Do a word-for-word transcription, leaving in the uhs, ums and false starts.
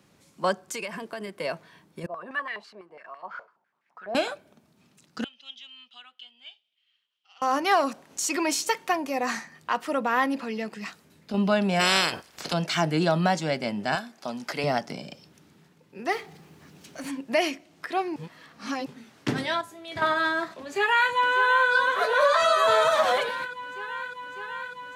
멋지게 한 건 했대요. 얘가 얼마나 열심인데요. 그래? 그럼 돈 좀 벌었겠네? 아, 아니요. 지금은 시작 단계라 앞으로 많이 벌려고요. 돈 벌면 그 돈 다 너희 엄마 줘야 된다. 넌 그래야 돼. 네? 네, 그럼... 응? 아, 다녀왔습니다. 어머, 사랑아. 사랑아.